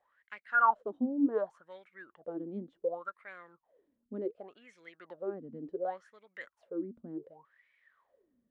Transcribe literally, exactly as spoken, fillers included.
I cut off the whole mass of old root about an inch below the crown, when it can easily be divided into nice little bits for replanting.